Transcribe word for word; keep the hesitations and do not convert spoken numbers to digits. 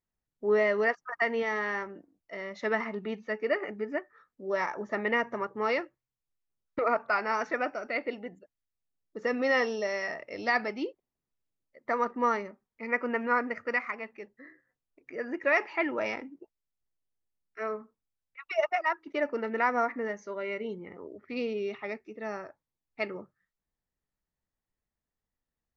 و- ورسمة تانية آه، شبه البيتزا كده، البيتزا، و- وسميناها الطماطماية. وقطعناها شبه تقطيعة البيتزا، وسمينا ال- اللعبة دي طماطماية. احنا كنا بنقعد نخترع حاجات كده، ذكريات حلوة يعني. اه، في في ألعاب كتيرة كنا بنلعبها واحنا صغيرين يعني، وفي حاجات كتيرة حلوة.